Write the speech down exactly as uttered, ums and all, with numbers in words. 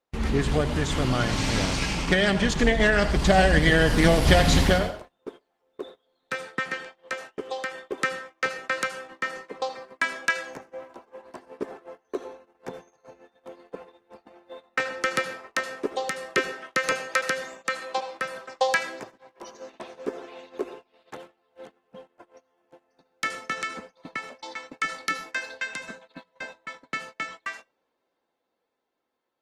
is what this reminds me of. Okay, I'm just going to air up a tire here at the old Texaco.